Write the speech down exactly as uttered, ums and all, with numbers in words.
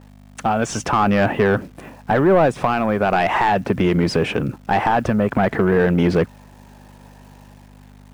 Uh, this is Tanya here. I realized finally that I had to be a musician. I had to make my career in music.